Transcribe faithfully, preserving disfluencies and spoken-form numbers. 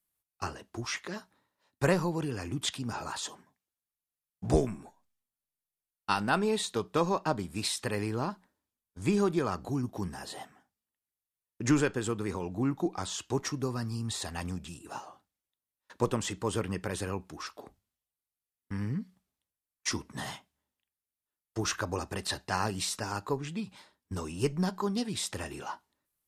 Ale puška prehovorila ľudským hlasom. Bum! A namiesto toho, aby vystrelila, vyhodila guľku na zem. Giuseppe zodvihol guľku a s počudovaním sa na ňu díval. Potom si pozorne prezrel pušku. Hm? Čudné. Puška bola predsa tá istá ako vždy, no jednako nevystrelila.